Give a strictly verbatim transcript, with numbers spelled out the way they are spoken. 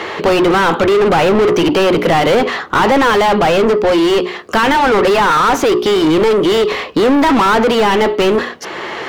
போயிடுவேன் அப்படின்னு பயமுறுத்திக்கிட்டே இருக்கிறாரு. அதனால பயந்து போய் கணவனுடைய ஆசைக்கு இணங்கி இந்த மாதிரியான பெண்